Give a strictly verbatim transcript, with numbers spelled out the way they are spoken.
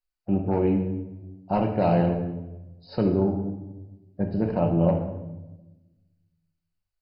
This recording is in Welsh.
yn fwy ar gael sylw edrych arno